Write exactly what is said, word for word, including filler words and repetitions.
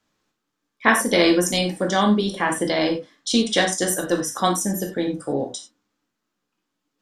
Cassaday was named for John B. Cassaday, Chief Justice of the Wisconsin Supreme Court.